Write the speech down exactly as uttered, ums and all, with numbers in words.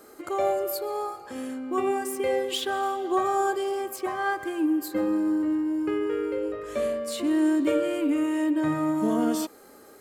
工作，我献上我的家庭主，求你悦纳我。